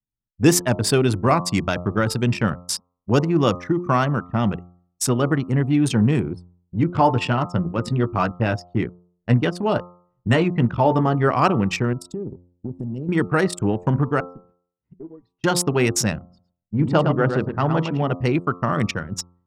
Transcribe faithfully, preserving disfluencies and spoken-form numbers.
This episode is brought to you by Progressive Insurance. Whether you love true crime or comedy, celebrity interviews or news, you call the shots on what's in your podcast queue. And guess what? Now you can call them on your auto insurance too, with the Name Your Price tool from Progressive. It works just the way it sounds. You, you tell, tell Progressive, Progressive how much you want to pay for car insurance,